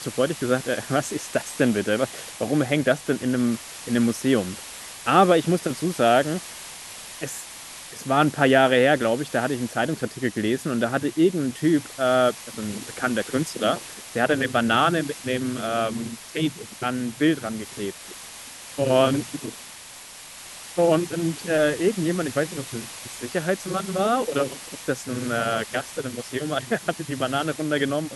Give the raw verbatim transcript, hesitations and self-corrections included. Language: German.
sofort gesagt, äh, was ist das denn bitte? Was, warum hängt das denn in einem, in einem Museum? Aber ich muss dazu sagen, es, es war ein paar Jahre her, glaube ich, da hatte ich einen Zeitungsartikel gelesen und da hatte irgendein Typ, äh, also ein bekannter Künstler, der hatte eine Banane mit einem ähm, Tape an ein Bild rangeklebt. Und, und, und äh, irgendjemand, ich weiß nicht, ob es ein Sicherheitsmann war oder ob das ein äh, Gast in einem Museum war, hatte die Banane runtergenommen